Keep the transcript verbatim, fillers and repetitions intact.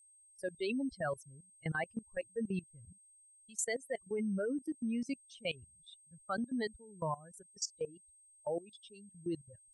So Damon tells me, and I can quite believe him, he says that when modes of music change, the fundamental laws of the state always change with them.